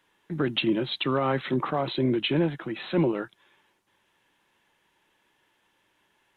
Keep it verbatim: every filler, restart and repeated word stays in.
hybrid genus derived from crossing the genetically similar